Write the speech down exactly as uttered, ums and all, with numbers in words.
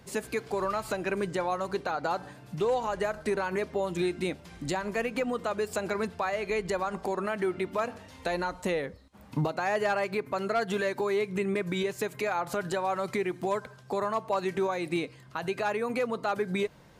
BSF के corona संक्रमित जवानों की तादाद दो हजार तिरानवे पहुँच गई थी। जानकारी के मुताबिक संक्रमित पाए गए जवान कोरोना ड्यूटी पर तैनात थे। बताया जा रहा है कि पंद्रह जुलाई को एक दिन में बीएसएफ के अड़सठ जवानों की रिपोर्ट कोरोना पॉजिटिव आई थी। अधिकारियों के मुताबिक